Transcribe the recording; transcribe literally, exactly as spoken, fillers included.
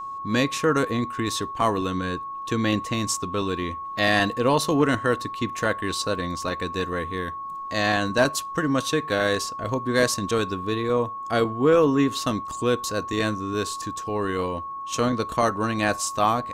Make sure to increase your power limit to maintain stability. And it also wouldn't hurt to keep track of your settings like I did right here. And that's pretty much it, guys. I hope you guys enjoyed the video. I will leave some clips at the end of this tutorial showing the card running at stock